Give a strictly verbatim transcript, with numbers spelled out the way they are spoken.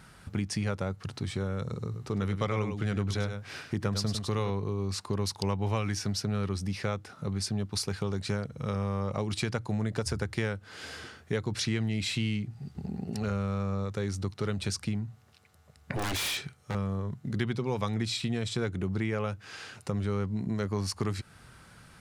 plicích a tak, protože to nevypadalo úplně dobře. I tam jsem skoro, skoro skolaboval, když jsem se měl rozdýchat, aby se mě poslechl, takže a určitě ta komunikace tak je jako příjemnější tady s doktorem českým. Už, kdyby to bylo v angličtině ještě tak dobrý, ale tam, že jako skoro